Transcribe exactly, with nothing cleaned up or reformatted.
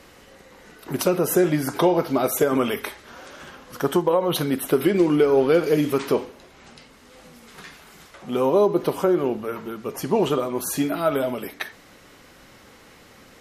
מצוות עשה לזכור את מעשה עמלק. אז כתוב ברמב"ם שנצטווינו לעורר איבתו. לעורר בתוכנו, בציבור שלנו, שנאה לעמלק.